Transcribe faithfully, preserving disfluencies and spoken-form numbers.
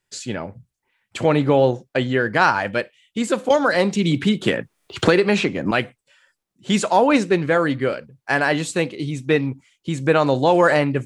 you know, twenty goal a year guy, but he's a former N T D P kid. He played at Michigan. Like, he's always been very good. And I just think he's been, he's been on the lower end of